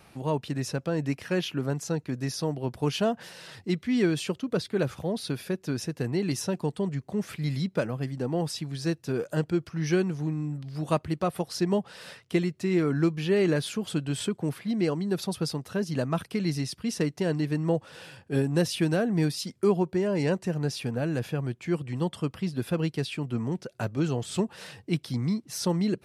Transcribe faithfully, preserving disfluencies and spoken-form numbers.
Au pied des sapins et des crèches le vingt-cinq décembre prochain. Et puis euh, surtout parce que la France fête cette année les cinquante ans du Conflilip. Alors évidemment, si vous êtes un peu plus jeune, vous ne vous rappelez pas forcément quel était l'objet et la source de ce conflit. Mais en mille neuf cent soixante-treize, il a marqué les esprits. Ça a été un événement euh, national, mais aussi européen et international. La fermeture d'une entreprise de fabrication de montres à Besançon et qui mit cent mille